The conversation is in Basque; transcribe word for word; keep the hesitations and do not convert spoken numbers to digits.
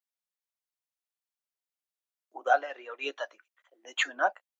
Udalerri horietatik jendetsuenak